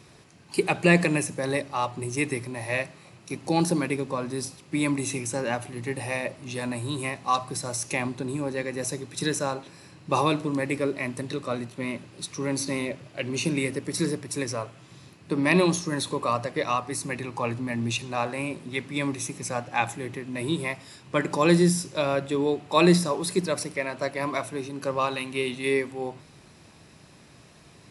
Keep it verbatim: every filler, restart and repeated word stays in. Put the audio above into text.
कि अप्लाई करने से पहले आपने ये देखना है कि कौन सा मेडिकल कॉलेज पीएमडीसी के साथ एफिलेटेड है या नहीं है, आपके साथ स्कैम तो नहीं हो जाएगा। जैसा कि पिछले साल Bahawalpur medical and dental college में स्टूडेंट्स ने एडमिशन लिए थे पिछले से पिछले साल, तो मैंने उन स्टूडेंट्स को कहा था कि आप इस मेडिकल कॉलेज में एडमिशन ना लें, ये पीएमडीसी के साथ एफिलेटेड नहीं है। बट कॉलेजेस जो वो कॉलेज था उसकी तरफ से कहना था कि हम एफिलेशन करवा लेंगे, ये वो